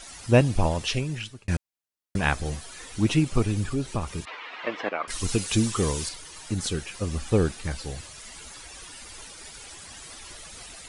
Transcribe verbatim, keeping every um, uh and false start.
Then Paul changed the cat for an apple, which he put into his pocket, and set out with the two girls in search of the third castle.